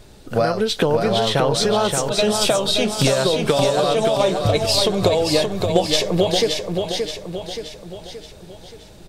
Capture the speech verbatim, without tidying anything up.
Well, we'll just go well, against well, Chelsea, lads. Chelsea. Against Chelsea? Yeah. Some goal, yeah. Some goal, yeah. Some goal, yeah. Watch, watch it, watch it, watch it, watch it, watch it.